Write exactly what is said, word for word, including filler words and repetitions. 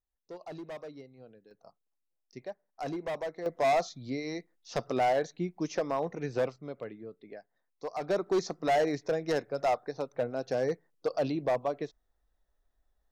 तो अली बाबा ये नहीं होने देता, ठीक है। अली बाबा के पास ये सप्लायर्स की कुछ अमाउंट रिजर्व में पड़ी होती है, तो अगर कोई सप्लायर इस तरह की हरकत आपके साथ करना चाहे तो अली बाबा के